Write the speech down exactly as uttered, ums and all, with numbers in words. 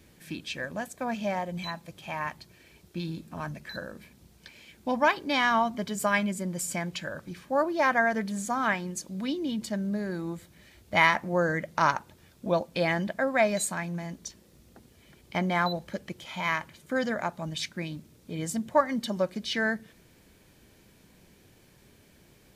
feature. Let's go ahead and have the cat be on the curve. Well, right now the design is in the center. Before we add our other designs, we need to move that word up. We'll end array assignment, and now we'll put the cat further up on the screen. It is important to look at your